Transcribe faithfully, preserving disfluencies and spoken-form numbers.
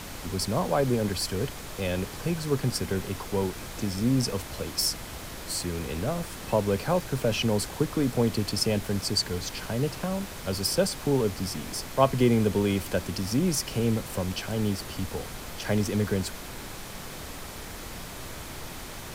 It was not widely understood, and pigs were considered a, quote, disease of place. Soon enough, public health professionals quickly pointed to San Francisco's Chinatown as a cesspool of disease, propagating the belief that the disease came from Chinese people. Chinese immigrants